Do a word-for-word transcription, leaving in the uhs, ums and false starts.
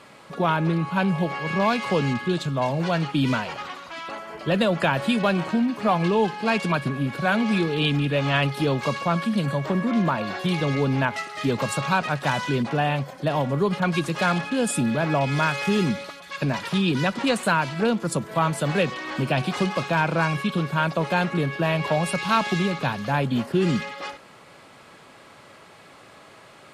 กว่า หนึ่งพันหกร้อย คนเพื่อฉลองวันปีใหม่และในโอกาสที่วันคุ้มครองโลกใกล้จะมาถึงอีกครั้ง วี โอ เอ มีรายงานเกี่ยวกับความคิดเห็นของคนรุ่นใหม่ที่กังวลหนักเกี่ยวกับสภาพอากาศเปลี่ยนแปลงและออกมาร่วมทำกิจกรรมเพื่อสิ่งแวดล้อมมากขึ้นขณะที่นักวิทยาศาสตร์เริ่มประสบความสำเร็จในการคิดค้นปะการังที่ทนทานต่อการเปลี่ยนแปลงของสภาพภูมิอากาศได้ดีขึ้น